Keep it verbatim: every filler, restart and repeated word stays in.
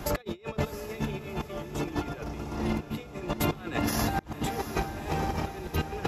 इसका ये मतलब नहीं है कि इनकी यूज नहीं की जाती, कि इंसान है